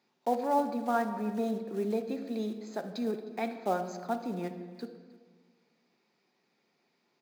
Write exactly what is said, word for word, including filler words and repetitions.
Overall demand remained relatively subdued and firms continued to